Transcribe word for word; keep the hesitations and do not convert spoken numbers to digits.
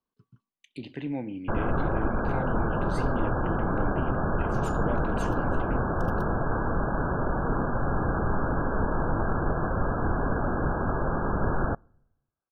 Il primo ominide aveva un cranio molto simile a quello di un bambino e fu scoperto in Sudafrica.